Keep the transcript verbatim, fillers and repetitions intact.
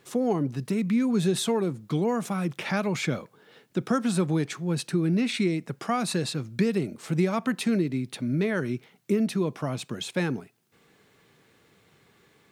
form, the debut was a sort of glorified cattle show, the purpose of which was to initiate the process of bidding for the opportunity to marry into a prosperous family.